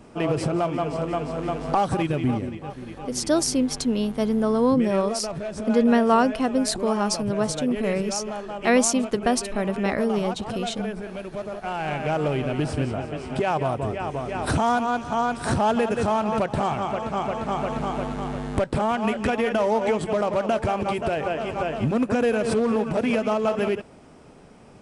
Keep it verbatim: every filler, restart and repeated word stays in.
It still seems to me that in the Lowell Mills and in my log cabin schoolhouse on the western prairies, I received the best part of my early education. Khan Khalid Khan Pathan Pathan nikka jehda ho ke us bada vadda kaam ਕੀਤਾ है मुनकरे रसूल नु भरी अदालत दे विच